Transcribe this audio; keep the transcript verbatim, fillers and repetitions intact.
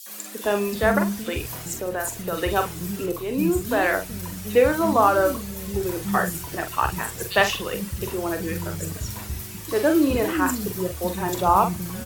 which I'm directly still building up maybe a newsletter. There's a lot of moving parts in a podcast, especially if you want to do it for business. So it doesn't mean it has to be a full-time job.